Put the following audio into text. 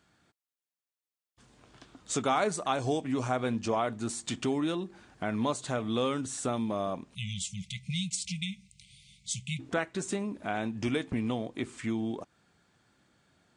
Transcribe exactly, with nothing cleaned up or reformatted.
So guys, I hope you have enjoyed this tutorial and must have learned some uh, useful techniques today. So keep practicing and do let me know if you